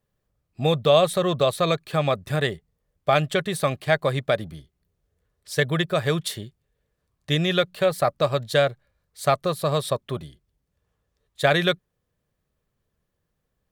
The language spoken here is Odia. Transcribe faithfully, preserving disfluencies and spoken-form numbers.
ମୁଁ ଦଶରୁ ଦଶଲକ୍ଷ ମଧ୍ୟରେ ପାଞ୍ଚଟି ସଂଖ୍ୟା କହିପାରିବି, ସେଗୁଡ଼ିକ ହେଉଛି ତିନିଲକ୍ଷ ସାତହଜାର ସାତଶହ ସତୁରି, ଚାରିଲକ୍ଷ